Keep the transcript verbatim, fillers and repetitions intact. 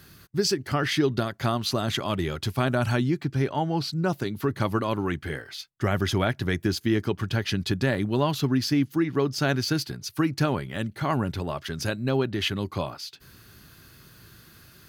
Visit carshield.com slash audio to find out how you could pay almost nothing for covered auto repairs. Drivers who activate this vehicle protection today will also receive free roadside assistance, free towing, and car rental options at no additional cost.